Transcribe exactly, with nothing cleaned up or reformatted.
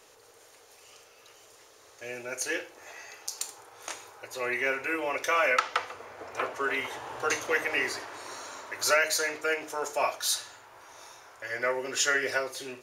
And that's it. That's all you got to do on a kayak. They're pretty, pretty quick and easy. Exact same thing for a Fox. And now we're going to show you how to